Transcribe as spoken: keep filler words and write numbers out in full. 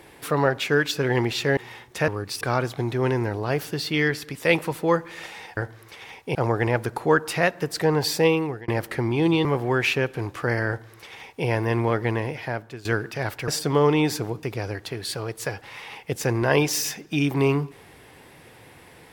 from our church that are going to be sharing TED words God has been doing in their life this year to be thankful for. And we're going to have the quartet that's going to sing. We're going to have communion of worship and prayer. And then we're going to have dessert after testimonies of what together too. So it's a, it's a nice evening.